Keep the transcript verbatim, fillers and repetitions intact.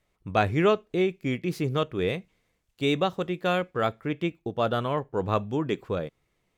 বাহিৰত এই কীৰ্তিচিহ্নটোৱে কেইবা শতিকাৰ প্ৰাকৃতিক উপাদানৰ প্ৰভাৱবোৰ দেখুৱায়